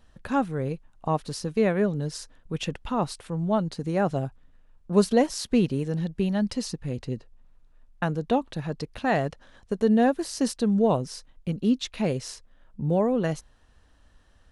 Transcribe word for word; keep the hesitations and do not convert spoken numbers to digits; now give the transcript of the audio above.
recovery after severe illness, which had passed from one to the other, was less speedy than had been anticipated, and the doctor had declared that the nervous system was, in each case, more or less